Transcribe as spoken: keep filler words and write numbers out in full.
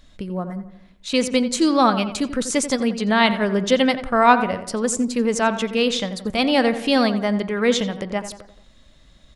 woman. She has been too long and too persistently denied her legitimate prerogative to listen to his objurgations with any other feeling than the derision of the desperate.